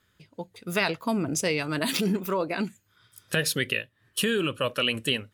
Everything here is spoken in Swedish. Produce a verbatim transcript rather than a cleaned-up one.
Och välkommen säger jag med den frågan. Tack så mycket. Kul att prata LinkedIn.